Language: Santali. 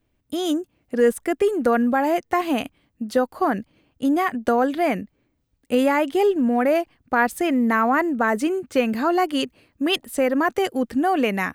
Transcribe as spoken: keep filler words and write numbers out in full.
ᱤᱧ ᱨᱟᱹᱥᱠᱟᱹᱛᱮᱧ ᱫᱚᱱ ᱵᱟᱲᱟᱭᱮᱫ ᱛᱟᱦᱮᱸ ᱡᱚᱠᱷᱚᱱ ᱤᱧᱟᱹᱜ ᱫᱚᱞ ᱨᱮᱱ ᱮᱭᱟᱭ ᱜᱮᱞ ᱢᱚᱬᱮ ᱯᱟᱨᱥᱮᱱᱴ ᱱᱟᱣᱟᱱ ᱵᱟᱹᱡᱤᱱ ᱪᱮᱸᱜᱷᱟᱣ ᱞᱟᱹᱜᱤᱫ ᱢᱤᱫ ᱥᱮᱨᱢᱟᱛᱮ ᱩᱛᱱᱟᱹᱣ ᱞᱮᱱᱟ ᱾